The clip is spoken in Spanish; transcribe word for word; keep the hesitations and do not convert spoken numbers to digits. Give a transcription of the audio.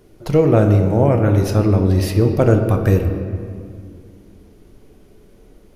Otro la animó a realizar la audición para el papel.